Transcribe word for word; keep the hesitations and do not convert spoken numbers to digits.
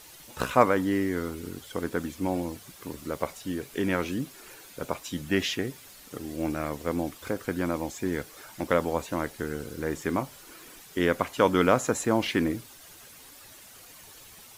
travailler euh, sur l'établissement pour la partie énergie, la partie déchets, où on a vraiment très très bien avancé en collaboration avec euh, la S M A. Et à partir de là, ça s'est enchaîné.